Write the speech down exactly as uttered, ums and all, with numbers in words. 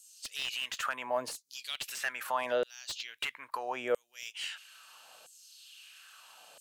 eighteen to twenty months. You got to the semi-final last year, didn't go your way.